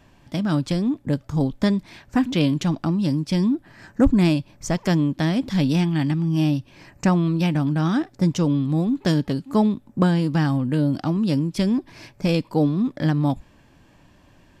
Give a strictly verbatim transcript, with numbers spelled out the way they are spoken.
Tế bào trứng được thụ tinh phát triển trong ống dẫn trứng. Lúc này sẽ cần tới thời gian là năm ngày. Trong giai đoạn đó, tinh trùng muốn từ tử cung bơi vào đường ống dẫn trứng thì cũng là một